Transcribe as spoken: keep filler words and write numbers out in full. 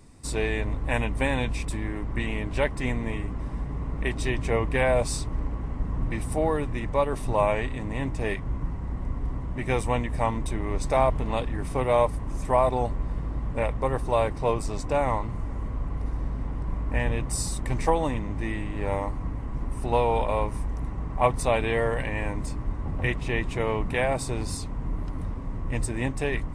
Say an, an advantage to be injecting the H H O gas before the butterfly in the intake, because when you come to a stop and let your foot off the throttle, that butterfly closes down and it's controlling the uh, flow of outside air and H H O gases into the intake.